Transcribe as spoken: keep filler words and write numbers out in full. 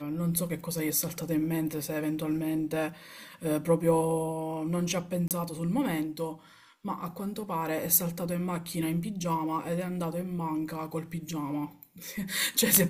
Non so che cosa gli è saltato in mente, se eventualmente eh, proprio non ci ha pensato sul momento, ma a quanto pare è saltato in macchina in pigiama ed è andato in banca col pigiama. Cioè, si è